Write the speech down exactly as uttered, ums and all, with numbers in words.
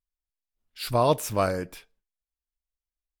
Schwarzwald